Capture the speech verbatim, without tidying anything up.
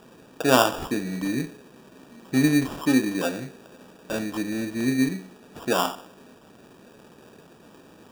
กราบสือคือคือเหลืองอันคือกราบ